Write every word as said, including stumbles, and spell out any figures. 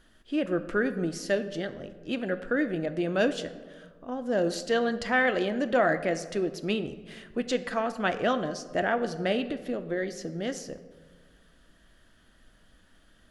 He had reproved me so gently, even approving of the emotion, although still entirely in the dark as to its meaning, which had caused my illness, that I was made to feel very submissive.